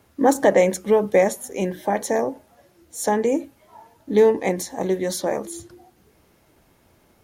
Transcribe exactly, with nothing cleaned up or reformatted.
Muscadines grow best in fertile, sandy, loam and alluvial soils.